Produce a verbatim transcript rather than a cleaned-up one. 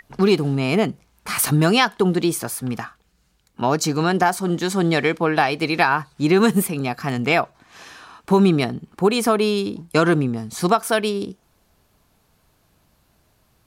우리 동네에는 다섯 명의 악동들이 있었습니다. 뭐 지금은 다 손주 손녀를 볼 나이들이라 이름은 생략하는데요. 봄이면 보리서리, 여름이면 수박서리.